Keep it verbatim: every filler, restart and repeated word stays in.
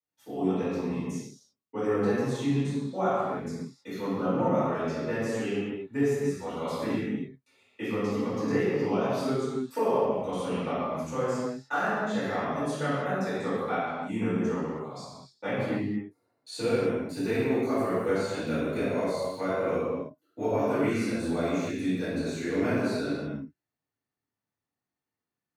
for your dental needs. Whether you're a dental student or applicant, if you want to learn more about the reality of dentistry, this is the podcast for you. If you want to keep up to date with all our episodes, follow our podcast on your platform of choice, and check out our Instagram and TikTok at You Know The Drill Podcast. Thank you. So, today we'll cover a question that we get asked quite a lot. What are the reasons why you should do dentistry or medicine?